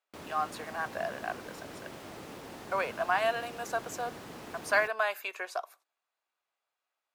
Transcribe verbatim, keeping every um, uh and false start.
Yawns you're gonna have to edit out of this episode. Or wait, am I editing this episode? I'm sorry to my future self.